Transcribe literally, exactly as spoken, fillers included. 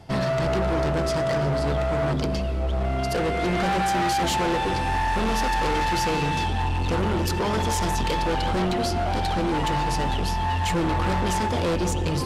აგებულდება სატელევიზიო ფორმატით. სწორედ იმ გადაცემის საშუალებით, რომელსაც ყოველთვის ელით და რომელიც ყველაზე სასიკეთოა თქვენთვის და თქვენი ოჯახისათვის, ჩვენი ქვეყნისა და ერის